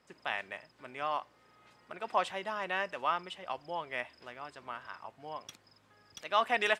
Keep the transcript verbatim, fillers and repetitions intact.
สิบแปดเนี่ยมันก็มันก็พอใช้ได้นะแต่ว่าไม่ใช่ออฟม่วงไงแล้วก็จะมาหาออฟม่วงแต่ก็แค่นี้แหละ